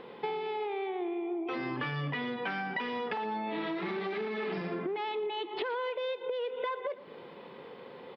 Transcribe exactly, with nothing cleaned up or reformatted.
मैंने छोड़ दी सब